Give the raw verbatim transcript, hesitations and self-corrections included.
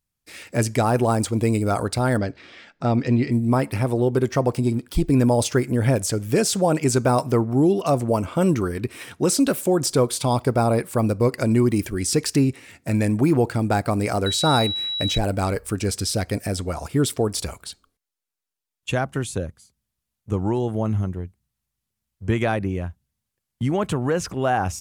as guidelines when thinking about retirement. Um, and you, you might have a little bit of trouble keeping, keeping them all straight in your head. So this one is about the rule of one hundred. Listen to Ford Stokes talk about it from the book Annuity three sixty, and then we will come back on the other side and chat about it for just a second as well. Here's Ford Stokes. Chapter six, the rule of one hundred. Big idea. You want to risk less